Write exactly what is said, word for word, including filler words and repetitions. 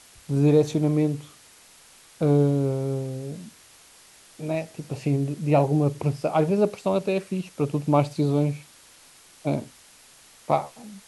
de direcionamento, uh, né? Tipo assim, de, de alguma pressão. Às vezes a pressão até é fixe para tu tomar decisões. uh, pá,